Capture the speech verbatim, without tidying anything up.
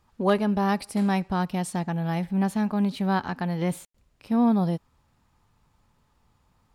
Welcome back to my podcast あかねライフ。皆さんこんにちは、あかねです。今日ので